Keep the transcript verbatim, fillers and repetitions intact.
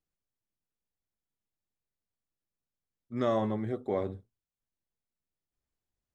Não, não me recordo.